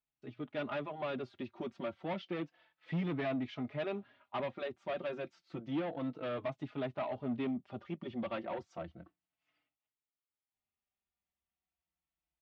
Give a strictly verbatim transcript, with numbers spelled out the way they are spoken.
Ich würde gerne einfach mal, dass du dich kurz mal vorstellst. Viele werden dich schon kennen, aber vielleicht zwei, drei Sätze zu dir und äh, was dich vielleicht da auch in dem vertrieblichen Bereich auszeichnet.